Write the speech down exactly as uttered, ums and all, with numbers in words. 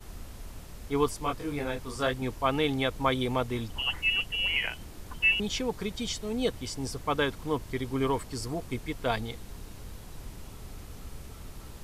И вот смотрю я на эту заднюю панель не от моей модели. Ничего критичного нет, если не совпадают кнопки регулировки звука и питания.